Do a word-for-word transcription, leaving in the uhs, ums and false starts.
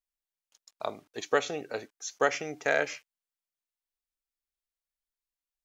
um, expression expression cache